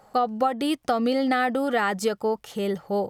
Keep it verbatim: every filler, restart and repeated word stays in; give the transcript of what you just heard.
कब्बड्डी तमिलनाडु राज्यको खेल हो।